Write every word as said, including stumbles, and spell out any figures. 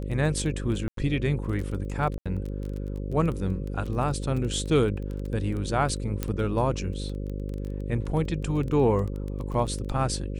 In answer to his repeated inquiry for the captain, one of them at last understood that he was asking for their lodgers, and pointed to a door across the passage.